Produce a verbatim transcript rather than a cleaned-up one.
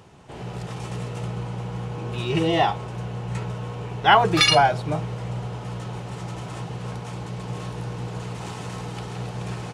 Yeah. That would be plasma.